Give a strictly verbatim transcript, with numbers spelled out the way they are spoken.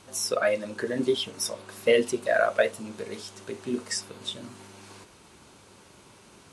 zu einem gründlich und sorgfältig erarbeiteten Bericht beglückwünschen.